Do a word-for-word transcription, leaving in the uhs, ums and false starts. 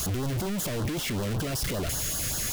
दोन तीन फावटी शिवण क्लास केला.